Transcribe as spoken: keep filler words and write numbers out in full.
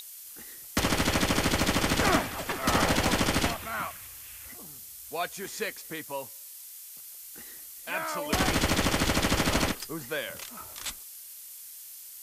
Watch your six, people. Absolutely. Who's there?